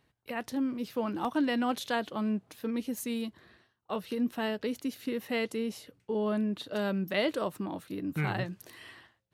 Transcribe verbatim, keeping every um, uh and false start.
Ja, Tim, ich wohne auch in der Nordstadt und für mich ist sie auf jeden Fall richtig vielfältig und ähm, weltoffen auf jeden mhm. Fall.